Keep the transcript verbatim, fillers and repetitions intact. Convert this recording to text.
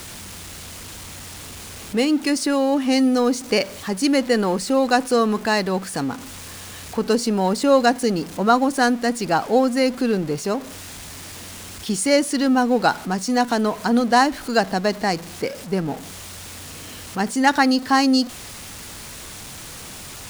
免許証を返納して初めてのお正月を迎える奥様。今年もお正月にお孫さんたちが大勢来るんでしょ。帰省する孫が街中のあの大福が食べたいって。でも街中に買いに